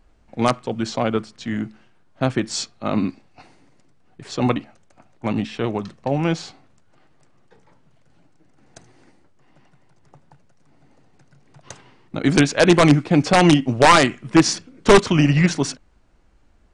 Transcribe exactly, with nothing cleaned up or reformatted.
laptop decided to have its, um, if somebody, let me show what the problem is. Now, if there's anybody who can tell me why this totally useless